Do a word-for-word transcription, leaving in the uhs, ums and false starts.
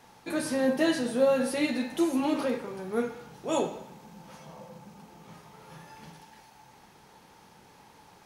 Que c'est un test, je dois essayer de tout vous montrer quand même. Hein. Wow!